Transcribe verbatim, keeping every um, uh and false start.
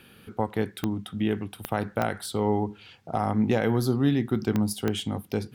pocket to, to be able to fight back. So um, yeah, it was a really good demonstration of this,